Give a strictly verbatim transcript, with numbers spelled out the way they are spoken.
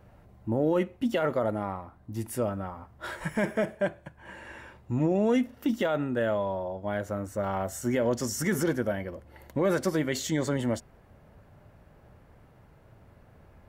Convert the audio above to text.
もう一匹あるからな、実はな。もう一匹あんだよ、お前さんさ。すげえ、俺ちょっとすげえずれてたんやけど。ごめんなさい、ちょっと今一瞬よそ見しました。